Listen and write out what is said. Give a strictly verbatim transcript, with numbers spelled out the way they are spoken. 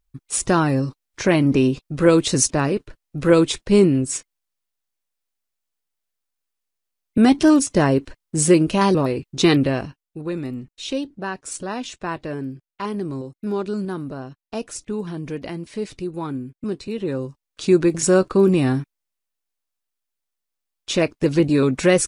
style, trendy, brooches type, brooch pins. Metals type, zinc alloy. Gender, women. Shape backslash pattern, animal. Model number, X two fifty-one. Material, cubic zirconia. Check the video description.